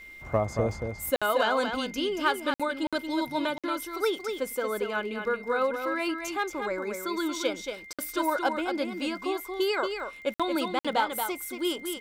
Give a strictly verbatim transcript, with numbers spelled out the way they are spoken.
process. So, L M P D has been working with Louisville Metro's Fleet facility on Newburgh Road for a temporary solution to store abandoned vehicles here. It's only been about six weeks